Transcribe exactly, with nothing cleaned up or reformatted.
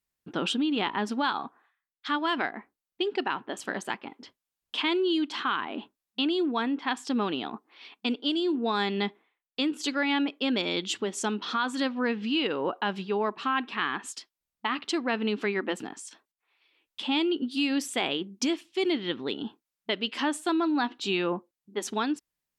social media as well. However, think about this for a second. Can you tie any one testimonial and any one Instagram image with some positive review of your podcast back to revenue for your business? Can you say definitively that because someone left you this one